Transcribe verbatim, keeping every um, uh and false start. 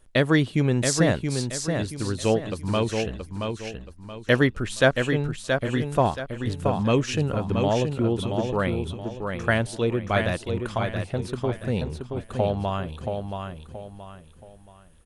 Every human every sense, human sense is the result of motion. Of motion. Every perception, every, perception, every thought, every is the motion of the molecules of the brain, of the brain translated by that incomprehensible thing we call mind.